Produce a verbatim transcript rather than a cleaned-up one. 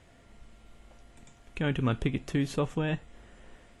Go into my Picket two software,